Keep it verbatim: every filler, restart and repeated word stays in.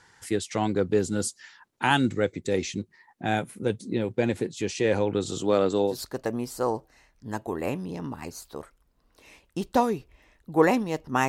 a stronger business and reputation uh, that, you know, benefits your shareholders as well as all. Мисъл на големия майстор. И той, големият майстор,